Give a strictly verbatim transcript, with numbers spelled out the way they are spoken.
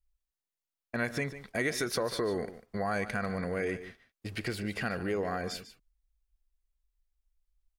And I think, I guess it's also why it kind of went away, is because we kind of realized